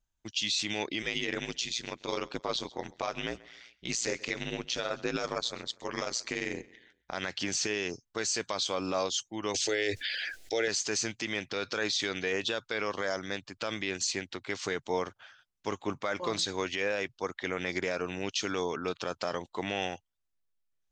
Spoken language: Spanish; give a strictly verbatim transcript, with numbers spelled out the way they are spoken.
muchísimo y me hiere muchísimo todo lo que pasó con Padme y sé que muchas de las razones por las que Anakin se, pues, se pasó al lado oscuro fue por este sentimiento de traición de ella, pero realmente también siento que fue por, por culpa del Por- Consejo Jedi, porque lo negrearon mucho, lo, lo trataron como,